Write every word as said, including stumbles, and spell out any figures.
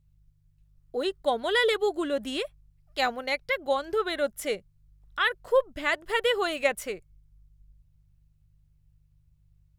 ওই কমলালেবুগুলো দিয়ে কেমন একটা গন্ধ বেরোচ্ছে আর খুব ভ্যাদভ্যাদে হয়ে গেছে।